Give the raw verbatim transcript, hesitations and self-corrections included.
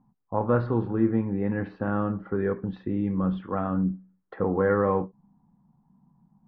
All vessels leaving the Inner Sound for the open sea must round Tehuero.